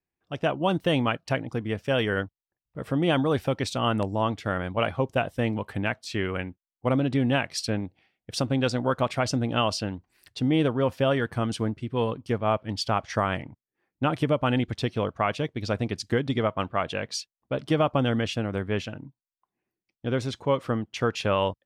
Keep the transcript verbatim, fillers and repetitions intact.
Like that one thing might technically be a failure, but for me, I'm really focused on the long term and what I hope that thing will connect to and what I'm going to do next. And if something doesn't work, I'll try something else. And to me, the real failure comes when people give up and stop trying. Not give up on any particular project, because I think it's good to give up on projects, but give up on their mission or their vision. You know, there's this quote from Churchill,